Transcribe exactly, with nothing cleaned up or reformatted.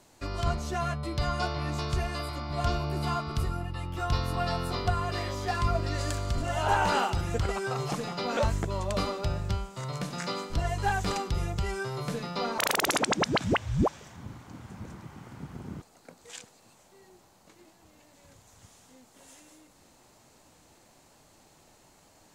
Shot, do not miss a chance to blow, 'cause opportunity comes when somebody shouted. Play that music, bad boy. Play that funky music, bad boy.